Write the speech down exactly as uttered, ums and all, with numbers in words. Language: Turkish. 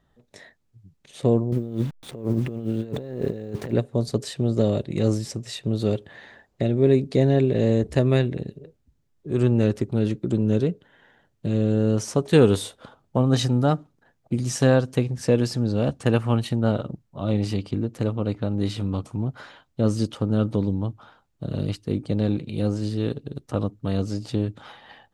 Sorduğunuz, sorduğunuz üzere e, telefon satışımız da var, yazıcı satışımız var. Yani böyle genel e, temel e, ürünleri, teknolojik ürünleri e, satıyoruz. Onun dışında bilgisayar teknik servisimiz var. Telefon için de aynı şekilde telefon ekran değişim bakımı, yazıcı toner dolumu, e, işte genel yazıcı tanıtma, yazıcı